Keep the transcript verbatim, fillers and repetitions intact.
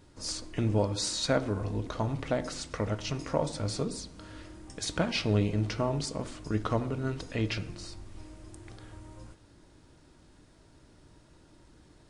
involves several complex production processes, especially in terms of recombinant agents.